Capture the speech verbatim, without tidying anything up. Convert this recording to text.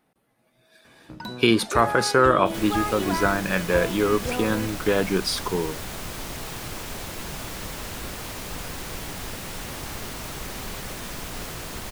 He is Professor of Digital Design at the European Graduate School.